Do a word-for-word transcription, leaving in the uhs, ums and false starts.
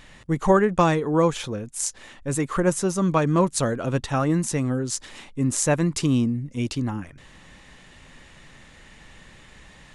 recorded by Rochlitz as a criticism by Mozart of Italian singers in seventeen eighty-nine.